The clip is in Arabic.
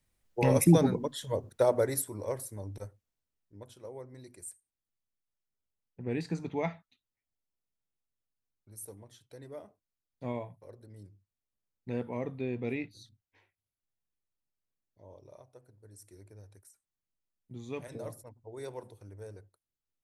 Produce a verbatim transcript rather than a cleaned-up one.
يعني في واصلا مباراة. الماتش بتاع باريس والارسنال ده، الماتش الاول مين اللي كسب؟ باريس كسبت واحد. لسه الماتش التاني بقى، اه، في ارض مين؟ ده يبقى ارض باريس. اه لا، اعتقد باريس كده كده هتكسب، مع بالظبط ان اه. ارسنال قويه برضو، خلي بالك.